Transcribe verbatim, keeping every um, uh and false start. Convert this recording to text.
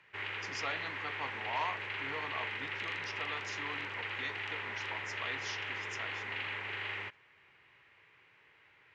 Zu seinem Repertoire gehören auch Videoinstallationen, Objekte und Schwarz-Weiß-Strichzeichnungen.